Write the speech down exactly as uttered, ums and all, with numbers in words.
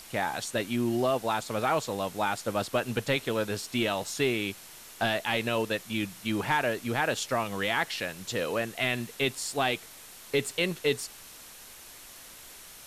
podcast that you love Last of Us. I also love Last of Us, but in particular this D L C, uh, I know that you you had a you had a strong reaction to, and and it's like it's in it's